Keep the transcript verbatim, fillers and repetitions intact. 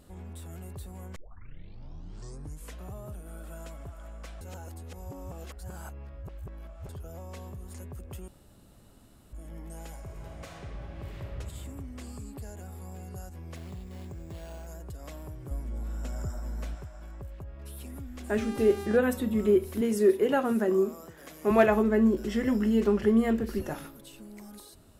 Turn it to a float around, side to side, close like what you and now. What you need, got a whole other meaning, I don't know how. Ajouter le reste du lait, les œufs et la rhum vanille. Bon, moi la rhum vanille, je l'ai oublié, donc je l'ai mis un peu plus tard.